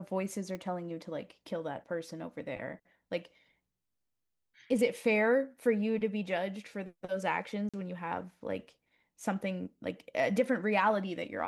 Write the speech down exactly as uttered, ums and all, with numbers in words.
voices are telling you to like kill that person over there. Like, is it fair for you to be judged for those actions when you have like something like a different reality that you're